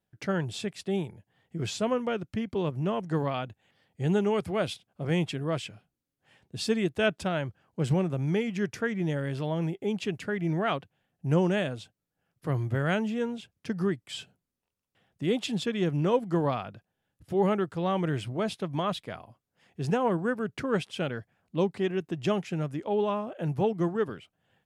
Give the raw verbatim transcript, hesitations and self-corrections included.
turned sixteen. He was summoned by the people of Novgorod in the northwest of ancient Russia. The city at that time was one of the major trading areas along the ancient trading route known as from Varangians to Greeks. The ancient city of Novgorod, four hundred kilometers west of Moscow, is now a river tourist center located at the junction of the Ola and Volga rivers